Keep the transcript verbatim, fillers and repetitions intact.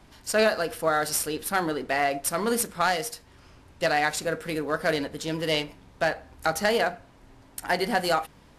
So I got like four hours of sleep, so I'm really bagged. So I'm really surprised that I actually got a pretty good workout in at the gym today. But I'll tell you, I did have the option